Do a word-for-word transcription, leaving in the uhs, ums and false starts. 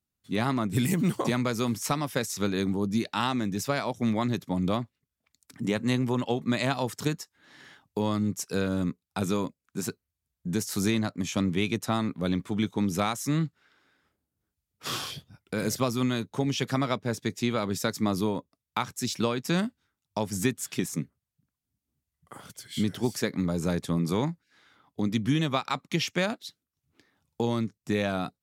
Ja, Mann. Die leben noch? Die haben bei so einem Summer-Festival irgendwo, die Armen, das war ja auch ein One-Hit-Wonder, die hatten irgendwo einen Open-Air-Auftritt und ähm, also das, das zu sehen hat mich schon wehgetan, weil im Publikum saßen, äh, es war so eine komische Kameraperspektive, aber ich sag's mal so, achtzig Leute auf Sitzkissen. Ach, mit Rucksäcken beiseite und so. Und die Bühne war abgesperrt und der